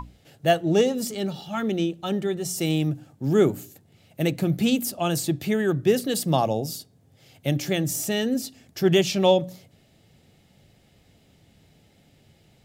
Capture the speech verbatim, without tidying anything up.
that lives in harmony under the same roof. And it competes on a superior business models and transcends traditional